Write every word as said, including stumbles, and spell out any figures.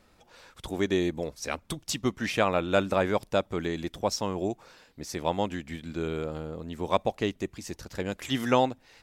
Vous trouvez des... Bon, c'est un tout petit peu plus cher. Là, là le driver tape les, les trois cents euros. Mais c'est vraiment du, du de, euh, au niveau rapport qualité-prix, c'est très très bien. Cleveland,